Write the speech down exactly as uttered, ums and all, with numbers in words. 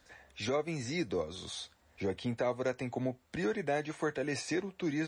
Jovens e idosos. Joaquim Távora tem como prioridade fortalecer o turismo